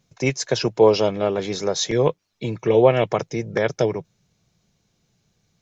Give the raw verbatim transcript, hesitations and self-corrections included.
Els partits que s'oposen la legislació inclouen el Partit Verd Europeu.